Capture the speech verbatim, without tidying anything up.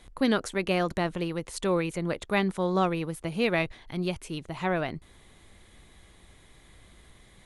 Quinnox regaled Beverly with stories in which Grenfell Lorry was the hero and Yetive the heroine.